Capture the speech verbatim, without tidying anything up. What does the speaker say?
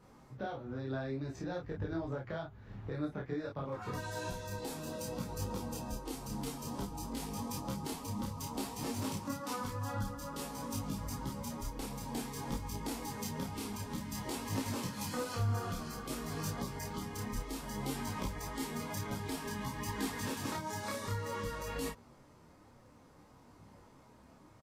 de la inmensidad que tenemos acá en nuestra querida parroquia.